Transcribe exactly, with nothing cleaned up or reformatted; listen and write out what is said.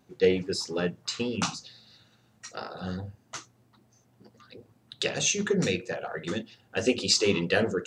Davis-led teams. Uh, I guess you could make that argument. I think he stayed in Denver